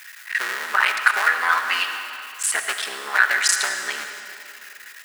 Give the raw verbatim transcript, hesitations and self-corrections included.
"Who might Cornell be?" said the king rather sternly.